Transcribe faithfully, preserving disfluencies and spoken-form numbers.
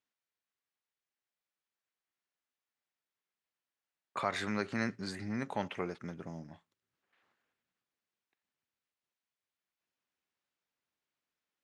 Karşımdakinin zihnini kontrol etme durumu mu?